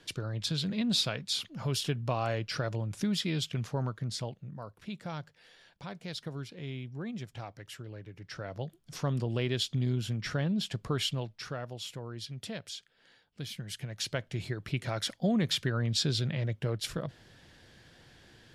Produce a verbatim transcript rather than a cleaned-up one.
Experiences and Insights, hosted by travel enthusiast and former consultant Mark Peacock. Podcast covers a range of topics related to travel, from the latest news and trends to personal travel stories and tips. Listeners can expect to hear Peacock's own experiences and anecdotes from